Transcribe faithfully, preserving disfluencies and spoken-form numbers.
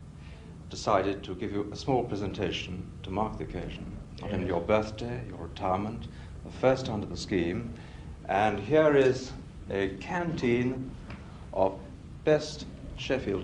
decided to give you a small presentation to mark the occasion on your birthday, your retirement, the first under the scheme. And here is a canteen of best Sheffield